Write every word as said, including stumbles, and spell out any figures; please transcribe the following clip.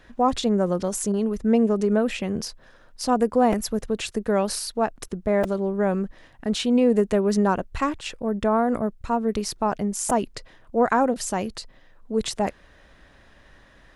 watching the little scene with mingled emotions, saw the glance with which the girl swept the bare little room, and she knew that there was not a patch or darn or poverty spot in sight or out of sight which that